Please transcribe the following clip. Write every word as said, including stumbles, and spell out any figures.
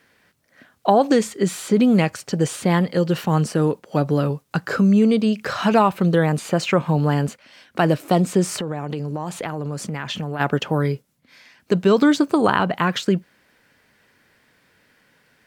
All this is sitting next to the San Ildefonso Pueblo, a community cut off from their ancestral homelands by the fences surrounding Los Alamos National Laboratory. The builders of the lab actually